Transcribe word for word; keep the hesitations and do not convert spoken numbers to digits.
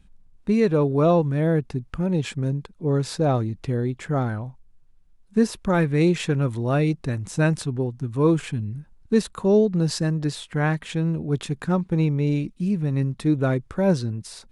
be it a well-merited punishment or a salutary trial. This privation of light and sensible devotion, this coldness and distraction which accompany me even into thy presence,